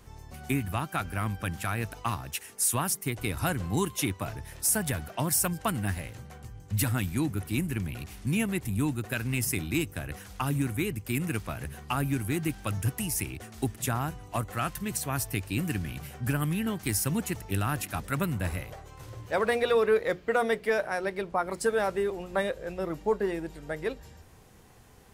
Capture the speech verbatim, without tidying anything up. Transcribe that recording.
एडवाका ग्राम पंचायत आज स्वास्थ्य के हर मोर्चे पर सजग और संपन्न है। जहां योग केंद्र में नियमित योग करने से लेकर आयुर्वेद केंद्र पर आयुर्वेदिक पद्धति से उपचार और प्राथमिक स्वास्थ्य केंद्र में ग्रामीणों के समुचित इलाज का प्रबंध है। എവിടെയെങ്കിലും ഒരു എപ്പിഡമിക് അല്ലെങ്കിൽ പകർച്ചവ്യാധി ഉണ്ട് എന്ന് റിപ്പോർട്ട് ചെയ്തിട്ടുണ്ടെങ്കിൽ